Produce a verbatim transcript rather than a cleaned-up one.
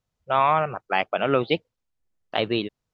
nó mạch lạc và nó logic. Tại vì